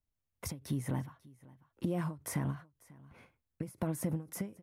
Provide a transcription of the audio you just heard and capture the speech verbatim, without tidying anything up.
Třetí zleva. Jeho cela. Vyspal se v noci